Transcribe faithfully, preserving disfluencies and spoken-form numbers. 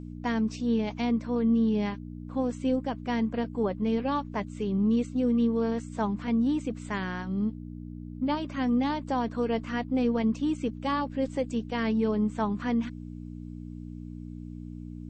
ตามเชียร์แอนโทเนียโคซิลกับการประกวดในรอบตัดสิน Miss Universe สองพันยี่สิบสามได้ทางหน้าจอโทรทัศน์ในวันที่สิบเก้าพฤศจิกายนสองพัน